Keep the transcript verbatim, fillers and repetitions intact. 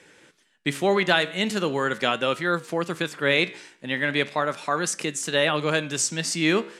Before we dive into the Word of God, though, if you're fourth or fifth grade and you're going to be a part of Harvest Kids today, I'll go ahead and dismiss you